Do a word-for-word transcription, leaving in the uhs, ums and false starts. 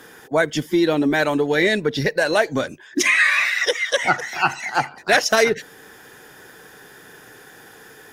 wiped your feet on the mat on the way in, but you hit that like button. That's how you